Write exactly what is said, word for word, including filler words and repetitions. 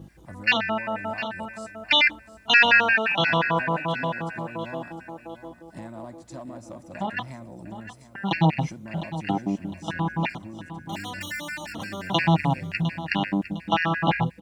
are very boring outlooks. And I like to tell myself that I can handle the worst should my observations prove to be